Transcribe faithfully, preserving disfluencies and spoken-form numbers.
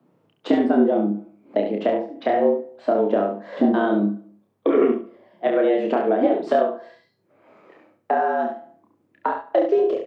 Chen Sung-jung. Thank you, Chen, Chen Sung-jung. Um, everybody knows you're talking about him. So, uh, I, I think